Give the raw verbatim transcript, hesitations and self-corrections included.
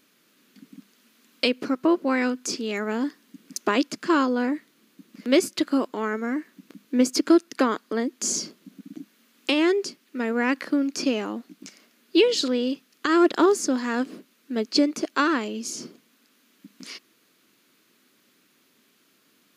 a purple royal tiara, spiked collar, mystical armor, mystical gauntlets, and my raccoon tail. Usually, I would also have magenta eyes.